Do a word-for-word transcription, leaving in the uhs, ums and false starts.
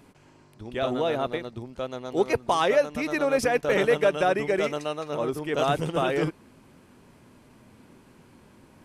क्या हुआ यहाँ पे? ओके, पायल थी जिन्होंने शायद पहले गद्दारी करी और उसके बाद पायल